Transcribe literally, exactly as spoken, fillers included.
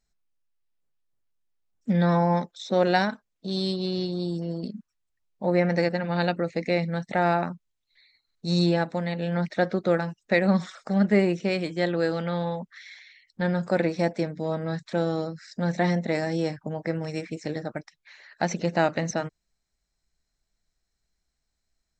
No sola y obviamente que tenemos a la profe que es nuestra guía, ponerle nuestra tutora, pero como te dije, ella luego no, no nos corrige a tiempo nuestros, nuestras entregas y es como que muy difícil esa parte. Así que estaba pensando.